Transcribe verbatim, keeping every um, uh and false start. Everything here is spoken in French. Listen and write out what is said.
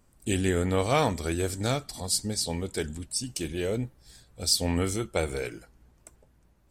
Eleonora Andreyevna transmet son hôtel-boutique Eleon à son neveu Pavel.